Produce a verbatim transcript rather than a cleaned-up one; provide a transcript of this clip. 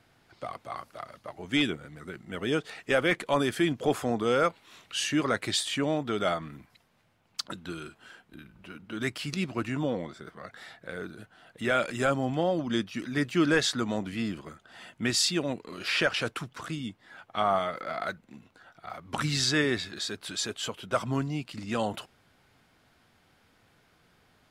par, par, par, par Ovide, merveilleuse, et avec en effet une profondeur sur la question de la de de, de l'équilibre du monde. Euh, il y a il y a un moment où les dieux les dieux laissent le monde vivre, mais si on cherche à tout prix à, à, à briser cette cette sorte d'harmonie qu'il y a entre